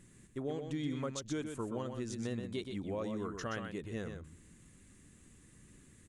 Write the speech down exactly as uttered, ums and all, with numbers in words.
It won't do you much good for one of his men to get you while you are trying to get him.